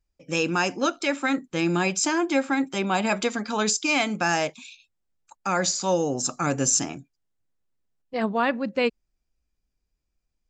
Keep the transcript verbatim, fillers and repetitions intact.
They might look different. They might sound different. They might have different color skin, but our souls are the same. Yeah, why would they